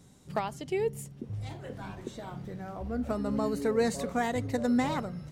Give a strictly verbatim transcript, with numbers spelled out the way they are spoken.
Prostitutes? Everybody shopped in Auburn, from the most aristocratic to the madam.